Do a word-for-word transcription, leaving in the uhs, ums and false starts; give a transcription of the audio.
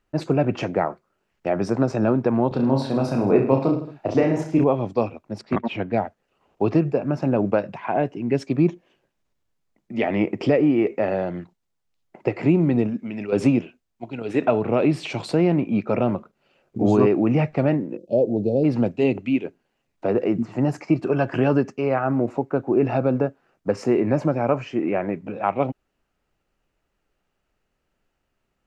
الناس كلها بتشجعه. يعني بالذات مثلا لو انت مواطن مصري مثلا وبقيت بطل، هتلاقي ناس كتير واقفه في ظهرك، ناس كتير بتشجعك. وتبدا مثلا لو بقى حققت انجاز كبير، يعني تلاقي آم، تكريم من ال... من الوزير، ممكن الوزير او الرئيس شخصيا يكرمك. و... بالظبط. وليها كمان آه، وجوائز ماديه كبيره. ففي ناس كتير تقول لك رياضه ايه يا عم وفكك وايه الهبل ده. بس الناس ما تعرفش يعني على الرغم